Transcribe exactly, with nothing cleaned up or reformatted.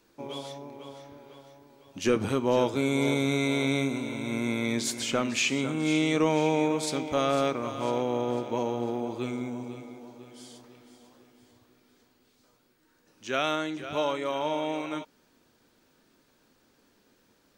جبهه باقی است شمشیر و سپرها باقی است. جنگ پایان